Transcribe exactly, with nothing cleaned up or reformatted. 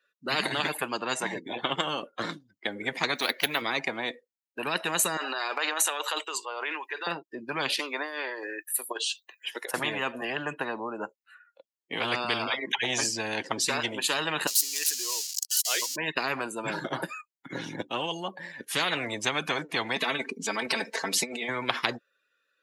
ده أغنى واحد في المدرسة كده. آه، كان بيجيب حاجات ويأكلنا معاه كمان. دلوقتي مثلًا باجي مثلًا ولاد خالتي صغيرين وكده، تدّي له عشرين جنيه تف في وشّك. مش فاكر أنت مين يا ابني، إيه اللي أنت جايبه لي ده؟ يقول لك آآ بالميت عايز خمسين مش جنيه. مش أقل من خمسين جنيه في اليوم. أيوه. يومية عامل زمان. آه والله، فعلًا زي ما أنت قُلت يومية عامل ك زمان كانت خمسين جنيه يوم ما حد